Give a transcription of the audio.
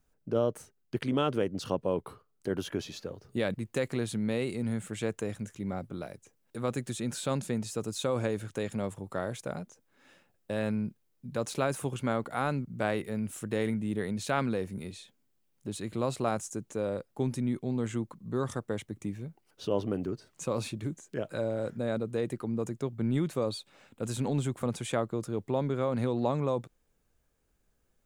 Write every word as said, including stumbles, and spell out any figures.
dat de klimaatwetenschap ook ter discussie stelt. Ja, die tackelen ze mee in hun verzet tegen het klimaatbeleid. Wat ik dus interessant vind, is dat het zo hevig tegenover elkaar staat. En dat sluit volgens mij ook aan bij een verdeling die er in de samenleving is. Dus ik las laatst het uh, continu onderzoek burgerperspectieven. Zoals men doet. Zoals je doet. Ja. Uh, nou ja, dat deed ik omdat ik toch benieuwd was. Dat is een onderzoek van het Sociaal Cultureel Planbureau, een heel langlopend